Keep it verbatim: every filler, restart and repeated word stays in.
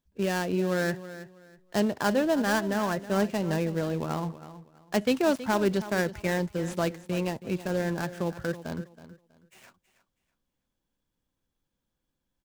Yeah, you were. And other than that, no, I feel like I know you really well. I think it was probably just our appearances, like seeing each other in actual person.